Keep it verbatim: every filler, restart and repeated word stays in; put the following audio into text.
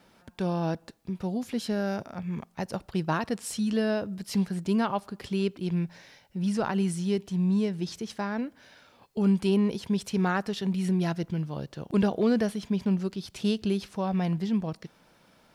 dort berufliche ähm, als auch private Ziele bzw. Dinge aufgeklebt, eben visualisiert, die mir wichtig waren und denen ich mich thematisch in diesem Jahr widmen wollte. Und auch ohne, dass ich mich nun wirklich täglich vor mein Vision Board